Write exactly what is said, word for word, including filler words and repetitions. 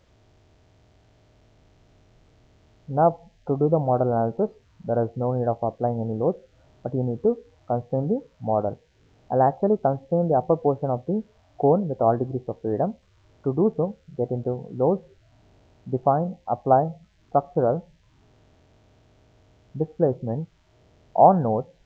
Now to do the model analysis, there is no need of applying any loads, but you need to constrain the model. I'll actually constrain the upper portion of the cone with all degrees of freedom. To do so, get into loads, define, apply, structural, displacement, on nodes,